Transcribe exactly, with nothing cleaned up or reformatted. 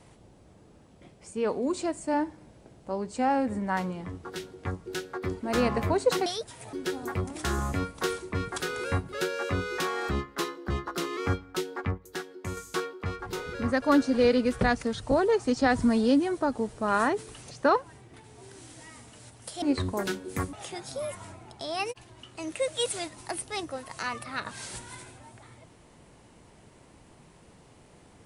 Все учатся, получают знания. Мария, ты хочешь? Мы закончили регистрацию в школе. Сейчас мы едем покупать. Что? В школе. And, and cookies with sprinkles on top.